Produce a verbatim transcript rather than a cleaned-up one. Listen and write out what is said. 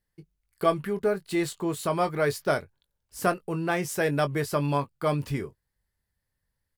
Computer चेसको समग्र स्तर सन् उन्नाइस सय नब्बेसम्म कम थियो।